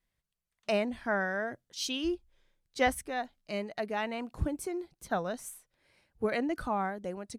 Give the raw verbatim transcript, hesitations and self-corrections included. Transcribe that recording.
and her, she, Jessica, and a guy named Quentin Tillis were in the car. They went to